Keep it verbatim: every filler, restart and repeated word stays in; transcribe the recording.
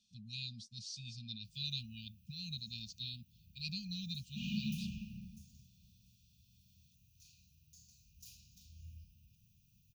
the Rams this season than I thought I would prior to today's game. And I don't know that if you lose